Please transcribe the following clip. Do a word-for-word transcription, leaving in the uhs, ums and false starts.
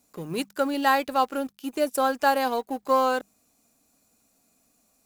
कमीत कमी लायट वापरून कितें चलता रे हो कुकर!